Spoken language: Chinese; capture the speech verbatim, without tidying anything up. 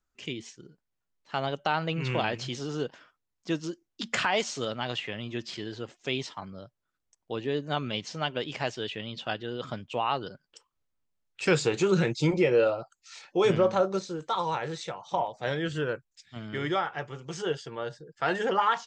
case， 它那个单拎出来其实是、嗯、就是一开始的那个旋律就其实是非常的，我觉得那每次那个一开始的旋律出来就是很抓人。确实就是很经典的，我也不知道他这个是大号还是小号、嗯、反正就是有一段、嗯、哎不是不是什么，反正就是拉弦